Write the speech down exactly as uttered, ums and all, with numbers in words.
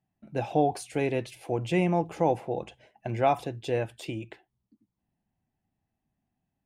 The Hawks traded for Jamal Crawford and drafted Jeff Teague.